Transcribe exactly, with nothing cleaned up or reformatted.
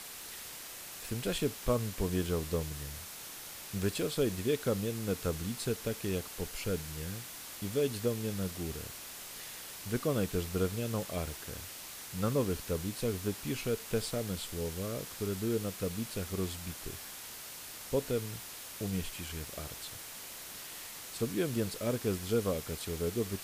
W tym czasie Pan powiedział do mnie: wyciosaj dwie kamienne tablice, takie jak poprzednie, i wejdź do mnie na górę. Wykonaj też drewnianą arkę. Na nowych tablicach wypiszę te same słowa, które były na tablicach rozbitych. Potem umieścisz je w arce. Zrobiłem więc arkę z drzewa akacjowego,